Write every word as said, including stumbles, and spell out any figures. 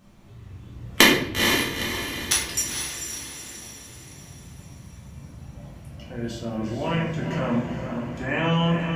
Okay, so I'm wanting to come down.